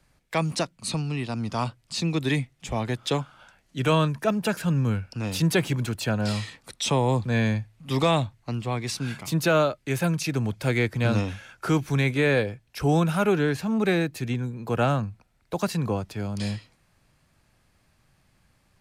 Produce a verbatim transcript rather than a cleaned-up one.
깜짝 선물이랍니다. 친구들이 좋아하겠죠? 이런 깜짝 선물 네. 진짜 기분 좋지 않아요? 그쵸. 네. 누가 안 좋아하겠습니까? 진짜 예상치도 못하게 그냥 네. 그 분에게 좋은 하루를 선물해 드리는 거랑 똑같은 것 같아요. 네.